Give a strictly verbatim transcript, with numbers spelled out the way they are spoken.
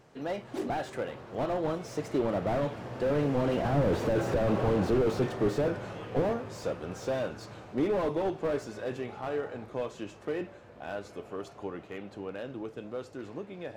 In May, last trading, one oh one sixty-one a barrel during morning hours. That's down zero point zero six percent or seven cents. Meanwhile, gold prices edging higher in cautious trade as the first quarter came to an end, with investors looking ahead.